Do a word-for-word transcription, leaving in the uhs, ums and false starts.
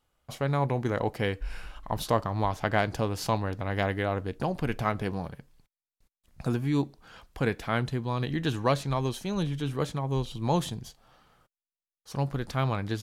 right now, don't be like, okay, I'm stuck on Moss. I got until the summer, then I got to get out of it. Don't put a timetable on it. Because if you put a timetable on it, you're just rushing all those feelings. You're just rushing all those emotions. So don't put a time on it. Just